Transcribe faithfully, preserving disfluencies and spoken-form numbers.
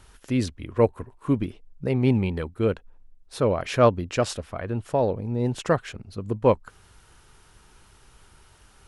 If these be Rokurokubi, they mean me no good, so I shall be justified in following the instructions of the book.